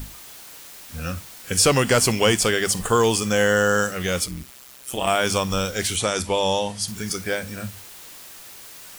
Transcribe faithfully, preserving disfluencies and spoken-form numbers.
You know, and some have got some weights. Like I got some curls in there. I've got some flies on the exercise ball, some things like that. You know,